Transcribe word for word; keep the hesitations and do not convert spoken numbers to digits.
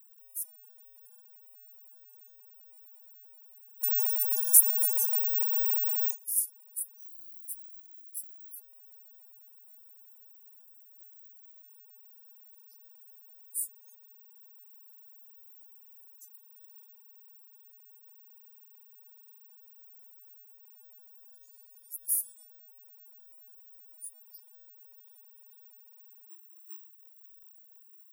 Так само и молитва, которая проходит красной нитью через все богослужения Святой Четыридесятницы. И также сегодня, в четвертый день Великого канона преподобного Андрея, мы также произносили всю ту же покаянную молитву.